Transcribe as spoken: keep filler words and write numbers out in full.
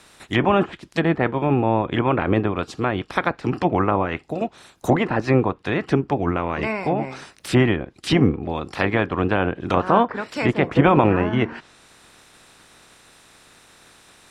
일본 음식들이 대부분 뭐 일본 라면도 그렇지만 이 파가 듬뿍 올라와 있고 고기 다진 것들이 듬뿍 올라와 있고 네, 네. 길, 김, 뭐 달걀 노른자를 넣어서 아, 이렇게 비벼 먹는 이